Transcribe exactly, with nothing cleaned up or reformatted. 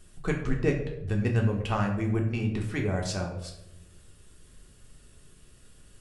could predict the minimum time we would need to free ourselves.